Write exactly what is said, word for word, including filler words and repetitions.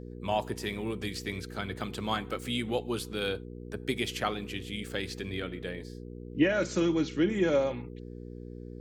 marketing, all of these things kind of come to mind. But for you, what was the, the biggest challenges you faced in the early days? Yeah, so it was really... Um...